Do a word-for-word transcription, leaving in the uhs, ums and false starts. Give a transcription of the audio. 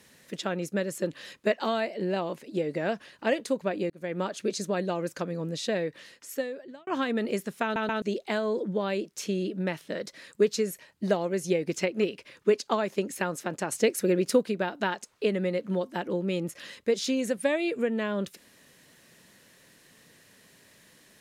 for Chinese medicine, but I love yoga. I don't talk about yoga very much, which is why Lara's coming on the show. So Lara Hyman is the founder of the L Y T method, which is Lara's yoga technique, which I think sounds fantastic. So we're going to be talking about that in a minute and what that all means. But she is a very renowned